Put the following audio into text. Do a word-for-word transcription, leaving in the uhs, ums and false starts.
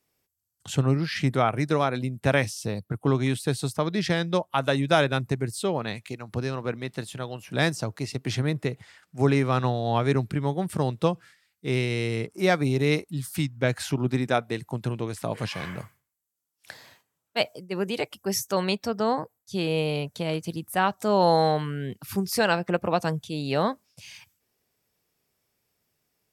sono riuscito a ritrovare l'interesse per quello che io stesso stavo dicendo, ad aiutare tante persone che non potevano permettersi una consulenza o che semplicemente volevano avere un primo confronto e, e avere il feedback sull'utilità del contenuto che stavo facendo. Beh, devo dire che questo metodo che, che hai utilizzato mh, funziona, perché l'ho provato anche io.